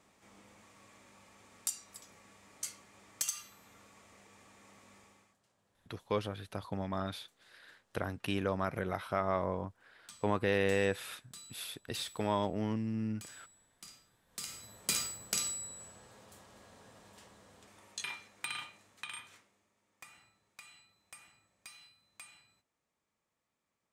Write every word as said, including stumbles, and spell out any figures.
Tus cosas, estás como más tranquilo, más relajado, como que pf, es es como un...